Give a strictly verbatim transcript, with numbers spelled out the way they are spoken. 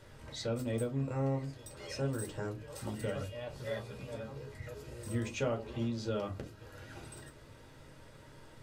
Seven, eight of them? Um, seven or ten. Okay. Here's Chuck. He's, uh,